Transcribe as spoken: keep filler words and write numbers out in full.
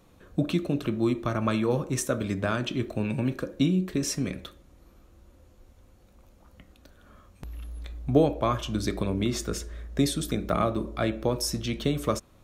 o que contribui para maior estabilidade econômica e crescimento. Boa parte dos economistas tem sustentado a hipótese de que a inflação